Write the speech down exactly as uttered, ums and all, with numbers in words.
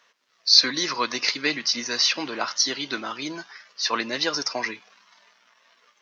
Ce livre décrivait l'utilisation de l'artillerie de marine sur les navires étrangers.